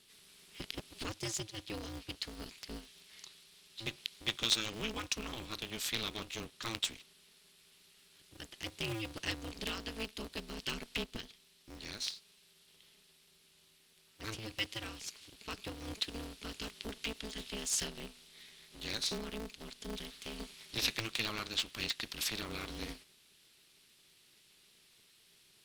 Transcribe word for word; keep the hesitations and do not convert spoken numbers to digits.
What is it that you want me to do? Be because uh, we want to know how do you feel about your country. But I think I would rather we talk about our people. Yes. I think you better ask what you want to know about our poor people that we are serving. Yes. More important, I think. Dice que no quiere hablar de su país, que prefiere hablar de